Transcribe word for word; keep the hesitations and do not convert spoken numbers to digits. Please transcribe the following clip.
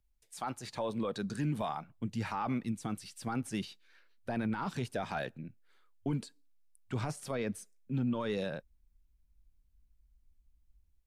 zwanzigtausend Leute drin waren und die haben in zwanzig zwanzig deine Nachricht erhalten und du hast zwar jetzt eine neue